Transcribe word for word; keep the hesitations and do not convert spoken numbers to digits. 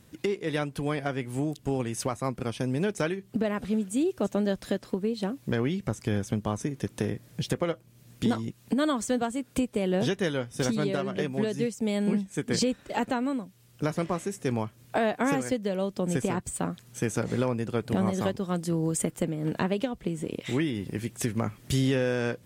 Et Éliane Thouin avec vous pour les soixante prochaines minutes. Salut! Bon après-midi, contente de te retrouver, Jean. Ben oui, parce que la semaine passée, t'étais... j'étais pas là. Puis... Non, non, non, la semaine passée, t'étais là. J'étais là, c'est Puis, la semaine d'avant. Euh, hey, là, deux semaines. Oui, c'était... J'ai... Attends, non, non. La semaine passée, c'était moi. Euh, un c'est à la suite de l'autre, on c'est était ça. absents. C'est ça, mais là, on est de retour on ensemble. On est de retour en duo cette semaine, avec grand plaisir. Oui, effectivement. Puis, euh,